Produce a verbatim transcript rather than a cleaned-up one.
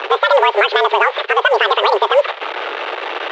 The study was March Madness results of the seventy-five different rating systems.